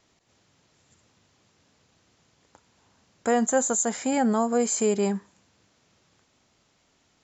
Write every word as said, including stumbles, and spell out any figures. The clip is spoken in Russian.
принцесса софия новые серии